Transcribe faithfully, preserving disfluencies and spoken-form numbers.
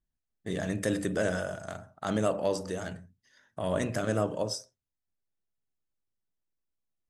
يعني انت اللي تبقى عاملها بقصد يعني. اه انت عاملها بقصد.